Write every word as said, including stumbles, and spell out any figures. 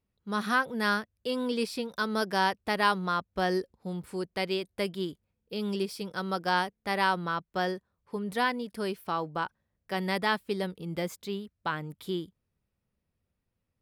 ꯃꯍꯥꯛꯅ ꯏꯪ ꯂꯤꯁꯤꯡ ꯑꯃꯒ ꯇꯔꯥꯃꯥꯄꯜ ꯍꯨꯝꯐꯨꯇꯔꯦꯠꯇꯒꯤ ꯢꯪ ꯂꯤꯁꯤꯡ ꯑꯃꯒ ꯇꯔꯥꯃꯥꯄꯜ ꯍꯨꯝꯗ꯭ꯔꯥꯅꯤꯊꯣꯢ ꯐꯥꯎꯕ ꯀꯟꯅꯥꯗ ꯐꯤꯜꯝ ꯏꯟꯗꯁꯇ꯭ꯔꯤ ꯄꯥꯟꯈꯤ꯫